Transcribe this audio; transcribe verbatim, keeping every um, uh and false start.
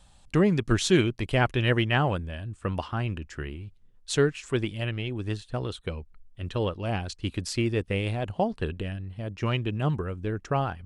During the pursuit, the captain every now and then, from behind a tree, searched for the enemy with his telescope, until at last he could see that they had halted and had joined a number of their tribe.